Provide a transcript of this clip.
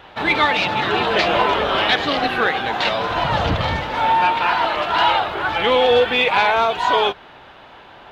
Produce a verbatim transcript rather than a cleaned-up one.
Free Guardian here. Absolutely free. You'll be absolutely